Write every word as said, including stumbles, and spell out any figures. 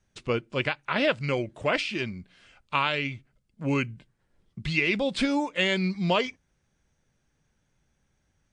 But, like, I, I have no question I would be able to and might